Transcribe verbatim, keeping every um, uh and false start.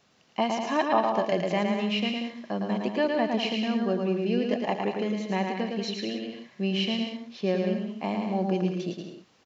As part of the examination, a medical practitioner will review the applicant's medical history, vision, hearing, and mobility.